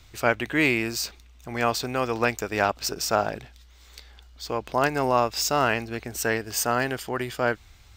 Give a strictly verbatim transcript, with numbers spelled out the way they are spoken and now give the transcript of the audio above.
five degrees, and we also know the length of the opposite side. So applying the law of sines, we can say the sine of forty-five